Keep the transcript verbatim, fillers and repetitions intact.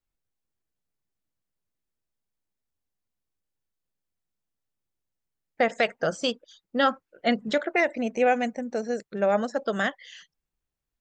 Perfecto, sí. No, en- yo creo que definitivamente entonces lo vamos a tomar.